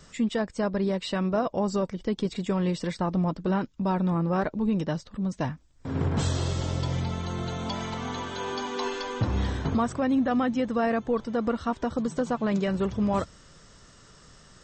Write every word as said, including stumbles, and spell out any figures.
uchinchi oktyabr yakshanba Ozodlikda kechki jonli eshittirish taqdimoti bilan Barno Anvar bugungi dasturimizda. Moskvaning Domodedovo aeroportida bir hafta hibsda saqlangan Zulxumor